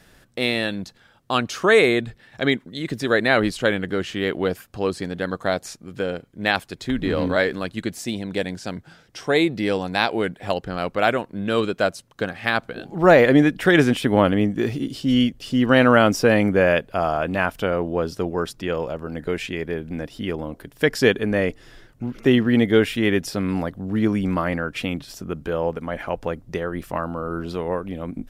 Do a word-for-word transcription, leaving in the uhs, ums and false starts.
And on trade, I mean, you can see right now he's trying to negotiate with Pelosi and the Democrats the NAFTA two deal, mm-hmm. right? And like you could see him getting some trade deal, and that would help him out. But I don't know that that's going to happen. Right. I mean, the trade is an interesting one. I mean, he he, he ran around saying that uh, NAFTA was the worst deal ever negotiated, and that he alone could fix it. And they they renegotiated some like really minor changes to the bill that might help like dairy farmers or, you know,